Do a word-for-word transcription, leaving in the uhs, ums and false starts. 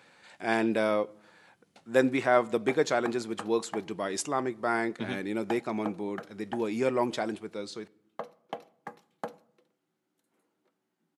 And uh, then we have the bigger challenges, which works with Dubai Islamic Bank, mm-hmm. and you know they come on board. They do a year-long challenge with us. So it